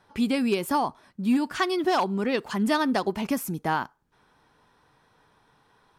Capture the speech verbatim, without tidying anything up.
비대위에서 뉴욕 한인회 업무를 관장한다고 밝혔습니다.